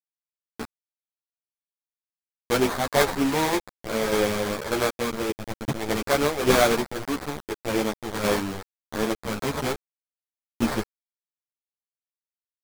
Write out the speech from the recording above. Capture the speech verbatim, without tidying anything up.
Bueno, Isaac Asimov, eh, era un autor de ciencia americano, él era de origen ruso, que se había nacido en, en los franceses, y se